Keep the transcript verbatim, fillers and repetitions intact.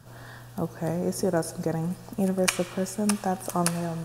Okay, you see what else I'm getting? Universal person, that's on the